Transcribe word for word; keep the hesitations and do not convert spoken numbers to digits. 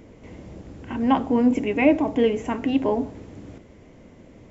I'm not going to be very popular with some people